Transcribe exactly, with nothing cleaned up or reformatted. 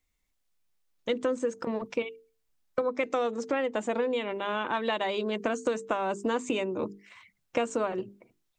Entonces, como que, como que todos los planetas se reunieron a hablar ahí mientras tú estabas naciendo, casual.